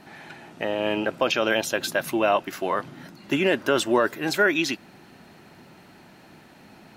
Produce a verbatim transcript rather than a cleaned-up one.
and a bunch of other insects that flew out before. The unit does work, and it's very easy.